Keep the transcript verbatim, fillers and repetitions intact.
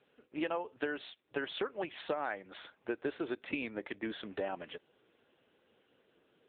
you know, there's there's certainly signs that this is a team that could do some damage.